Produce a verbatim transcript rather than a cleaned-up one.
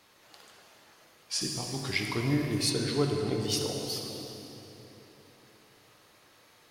C'est par vous que j'ai connu les seules joies de mon existence.